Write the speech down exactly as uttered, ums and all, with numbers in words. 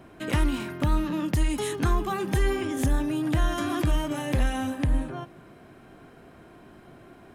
Я не понты, но понты за меня говорят.